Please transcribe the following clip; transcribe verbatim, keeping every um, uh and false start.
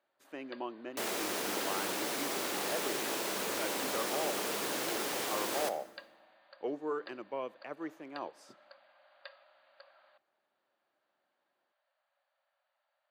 thing among many things in the life of Jesus, everything, that these are all, are all, over and above everything else.